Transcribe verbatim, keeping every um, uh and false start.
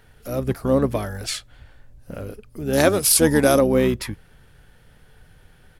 of the coronavirus. Uh, they haven't figured out a way to